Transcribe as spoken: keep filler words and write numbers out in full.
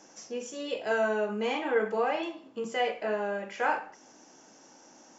you see a man or a boy inside a truck